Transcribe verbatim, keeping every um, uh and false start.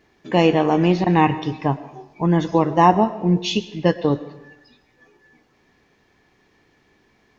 que era la més anàrquica, on es guardava un xic de tot.